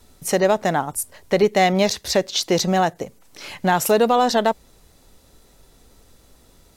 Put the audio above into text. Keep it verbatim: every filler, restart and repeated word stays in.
devatenáct, tedy téměř před čtyřmi lety. Následovala řada